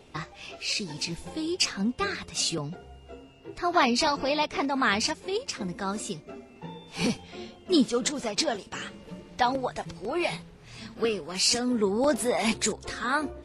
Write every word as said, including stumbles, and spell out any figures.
啊，是一只非常大的熊。他晚上回来看到玛莎，非常的高兴。嘿，你就住在这里吧，当我的仆人，为我生炉子煮汤，